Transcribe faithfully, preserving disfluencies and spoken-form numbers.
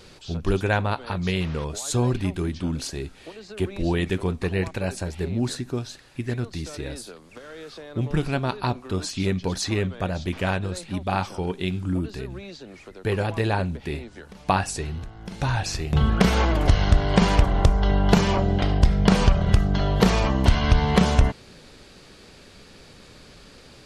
Un programa ameno, sórdido y dulce, que puede contener trazas de músicos y de noticias. Un programa apto cien por ciento para veganos y bajo en gluten. Pero adelante, pasen, pasen.